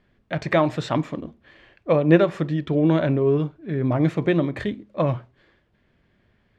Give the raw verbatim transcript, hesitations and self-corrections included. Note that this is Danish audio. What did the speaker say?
er til gavn for samfundet. Og netop fordi droner er noget, øh, mange forbinder med krig, og